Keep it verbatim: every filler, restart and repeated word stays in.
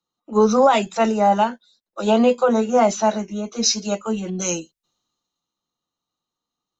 Gudua itzali ahala, oihaneko legea ezarri diete Siriako jendeei.